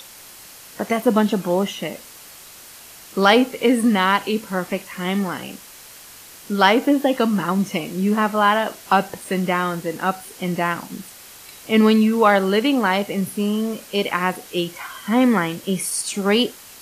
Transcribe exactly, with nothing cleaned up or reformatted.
But that's a bunch of bullshit. Life is not a perfect timeline. Life is like a mountain. You have a lot of ups and downs and ups and downs. And when you are living life and seeing it as a timeline, a straight